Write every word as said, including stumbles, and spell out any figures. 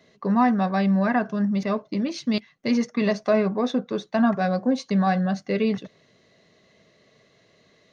maailmavaimu äratundmise optimismi, teisest küljest tajub osutust tänapäeva kunstimaailma steriilsust.